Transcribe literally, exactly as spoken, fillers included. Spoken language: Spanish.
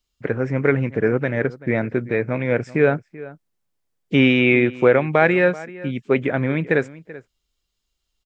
empresas siempre les interesa tener estudiantes de esa universidad y fueron varias y pues yo- a mí me interesa